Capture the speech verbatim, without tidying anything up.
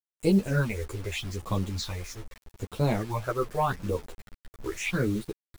In earlier conditions of condensation, the cloud will have a bright look, which shows that